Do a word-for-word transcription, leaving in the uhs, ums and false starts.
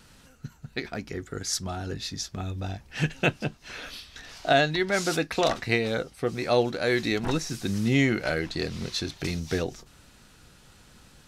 I gave her a smile as she smiled back. And you remember the clock here from the old Odeon? Well, this is the new Odeon, which has been built